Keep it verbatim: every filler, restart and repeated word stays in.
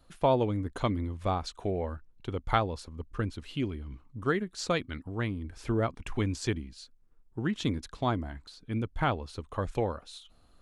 Following the coming of Vascor to the palace of the Prince of Helium, great excitement reigned throughout the Twin Cities, reaching its climax in the palace of Carthoris.